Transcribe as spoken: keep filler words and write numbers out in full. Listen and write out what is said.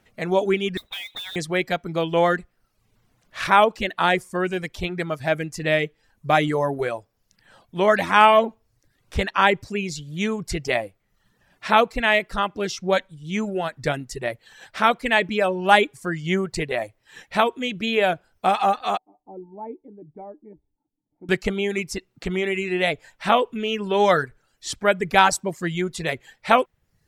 And what we need to do is wake up and go, Lord, how can I further the kingdom of heaven today by your will? Lord, how can I please you today? How can I accomplish what you want done today? How can I be a light for you today? Help me be a, a, a, a light in the darkness for the community, community today. Help me, Lord, spread the gospel for you today. Help